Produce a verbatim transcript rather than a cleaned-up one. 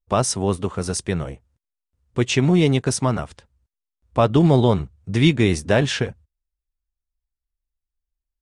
пас воздуха за спиной. «Почему я не космонавт?» — подумал он, двигаясь дальше,